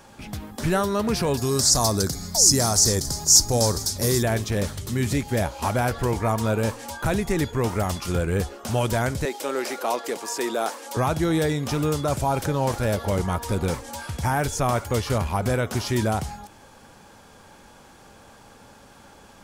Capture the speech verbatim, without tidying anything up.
Planlamış olduğu sağlık, siyaset, spor, eğlence, müzik ve haber programları, kaliteli programcıları, modern teknolojik altyapısıyla radyo yayıncılığında farkını ortaya koymaktadır. Her saat başı haber akışıyla